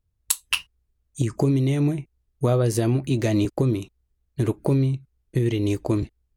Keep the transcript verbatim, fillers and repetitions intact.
ikumi nemwe wabazamu igana ikumi ni rukumi bibiri nikumi.